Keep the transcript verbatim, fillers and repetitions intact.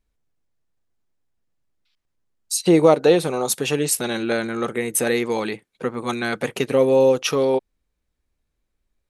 Sì, guarda, io sono uno specialista nel- nell'organizzare i voli, proprio con, perché trovo, c'ho